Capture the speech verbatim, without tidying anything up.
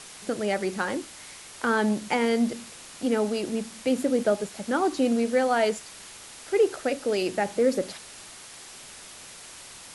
consistently every time. Um, and, you know, we, we basically built this technology, and we realized pretty quickly that there's a